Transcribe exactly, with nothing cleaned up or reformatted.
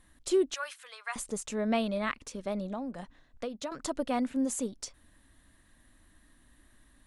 Too joyfully restless to remain inactive any longer, they jumped up again from the seat.